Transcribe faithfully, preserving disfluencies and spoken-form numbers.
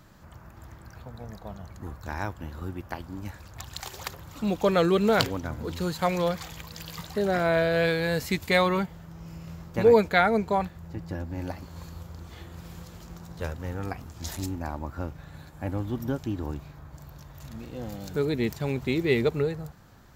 Không có một con nào. Đồ cá học này hơi bị tanh nha. Không một con nào luôn nữa à? Con nào. Ôi thôi xong rồi. Thế là xịt keo thôi. Chắc mỗi con cá con con. Chứ trời mẹ lạnh. Trời mẹ nó lạnh hay như nào mà khờ. Hay nó rút nước đi rồi. Nghĩ là... Thôi cứ để trong tí về gấp nữa thôi.